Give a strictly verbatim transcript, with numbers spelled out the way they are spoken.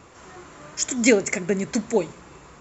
что делать когда не тупой